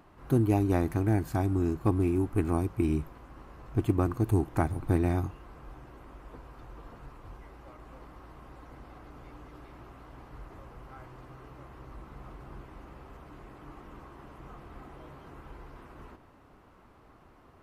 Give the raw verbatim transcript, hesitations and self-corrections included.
ต้นยางใหญ่ทางด้านซ้ายมือก็มีอายุเป็นร้อยปีปัจจุบันก็ถูกตัดออกไปแล้ว